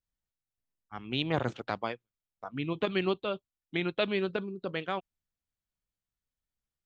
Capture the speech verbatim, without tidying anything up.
A mí me respetaba. Minuto a minuto, minuto a minuto, minuto, venga.